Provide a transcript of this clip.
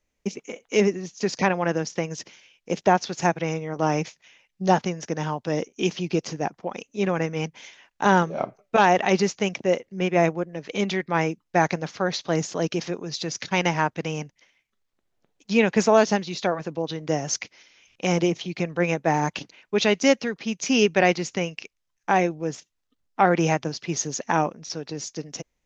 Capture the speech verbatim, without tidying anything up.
if, if it's just kind of one of those things, if that's what's happening in your life, nothing's going to help it if you get to that point. You know what I mean? Um, yeah. But I just think that maybe I wouldn't have injured my back in the first place. Like if it was just kind of happening, you know, because a lot of times you start with a bulging disc, and if you can bring it back, which I did through P T, but I just think I was already had those pieces out. And so it just didn't take